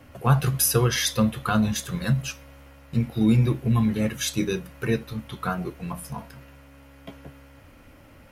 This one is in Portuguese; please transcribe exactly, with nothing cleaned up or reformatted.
Quatro pessoas estão tocando instrumentos, incluindo uma mulher vestida de preto tocando uma flauta.